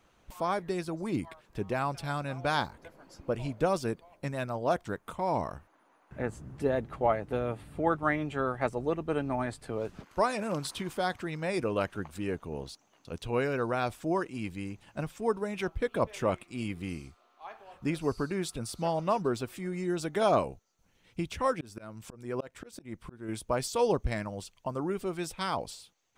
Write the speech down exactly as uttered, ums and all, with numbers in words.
five days a week to downtown and back, but he does it in an electric car. It's dead quiet. The Ford Ranger has a little bit of noise to it. Brian owns two factory-made electric vehicles, a Toyota RAV four E V and a Ford Ranger pickup truck E V. These were produced in small numbers a few years ago. He charges them from the electricity produced by solar panels on the roof of his house.